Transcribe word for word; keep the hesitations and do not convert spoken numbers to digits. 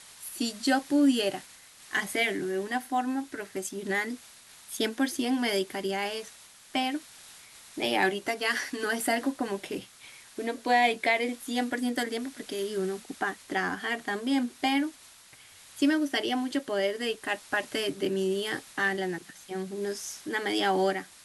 Si yo pudiera hacerlo de una forma profesional, cien por ciento me dedicaría a eso, pero de ahorita ya no es algo como que uno pueda dedicar el cien por ciento del tiempo porque uno ocupa trabajar también, pero sí me gustaría mucho poder dedicar parte de, de mi día a la natación, unos, una media hora